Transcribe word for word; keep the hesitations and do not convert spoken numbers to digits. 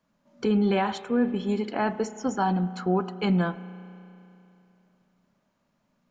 Den Lehrstuhl behielt er bis zu seinem Tod inne.